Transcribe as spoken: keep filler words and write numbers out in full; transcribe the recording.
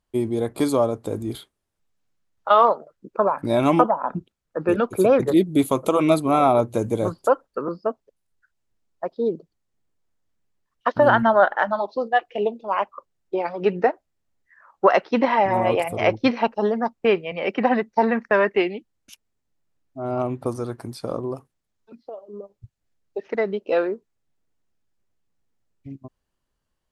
بيركزوا على التقدير. اه طبعا. يعني هم طبعا البنوك في لازم. التدريب بيفلتروا الناس بناء على التقديرات. بالظبط بالظبط. اكيد. حسن مم. انا انا مبسوط ان انا اتكلمت معاك يعني جدا. واكيد ه... أنا أكتر يعني والله. اكيد هكلمك تاني، يعني اكيد هنتكلم سوا تاني. آه، أنتظرك إن شاء الله. ان شاء الله. شكرا ليك قوي.